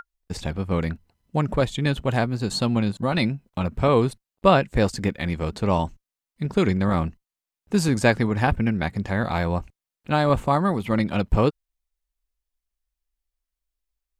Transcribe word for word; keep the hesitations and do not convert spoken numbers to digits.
this type of voting. One question is what happens if someone is running unopposed but fails to get any votes at all, including their own. This is exactly what happened in McIntyre, Iowa. An Iowa farmer was running unopposed